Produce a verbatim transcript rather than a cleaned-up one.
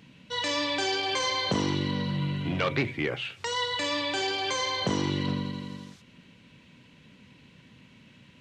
Noticias.